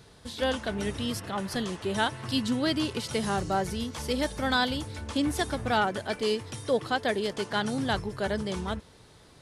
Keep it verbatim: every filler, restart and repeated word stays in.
cultural communities council ਨੇ ਕਿਹਾ ਕਿ ਜੂਏ ਦੀ ਇਸ਼ਤਿਹਾਰਬਾਜ਼ੀ, ਸਿਹਤ ਪ੍ਰਣਾਲੀ, ਹਿੰਸਕ ਅਪਰਾਧ ਅਤੇ ਧੋਖਾਧੜੀ ਅਤੇ ਕਾਨੂੰਨ ਲਾਗੂ ਕਰਨ ਦੇ ਮੱਦ